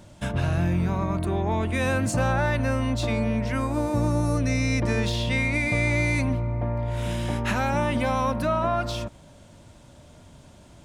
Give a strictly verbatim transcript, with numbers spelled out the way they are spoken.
还要多远才能进入你的心？还要多久？